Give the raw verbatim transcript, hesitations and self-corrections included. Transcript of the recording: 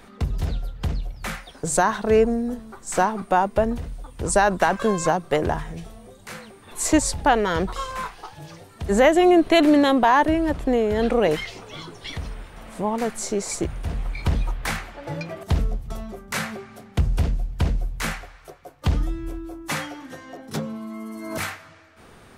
Za reniny, za babany, za dadiny, za belahiny. Tsisy mpanampy. Zay zegny ny telo minambary agnatin'ny andro raiky. Vola tsisy.